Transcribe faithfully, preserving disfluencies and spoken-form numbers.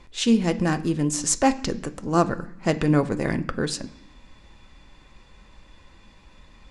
She had not even suspected that the lover had been over there in person.